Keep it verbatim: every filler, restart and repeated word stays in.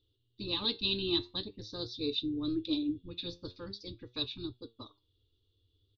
The Allegheny Athletic Association won the game, which was the first in professional football.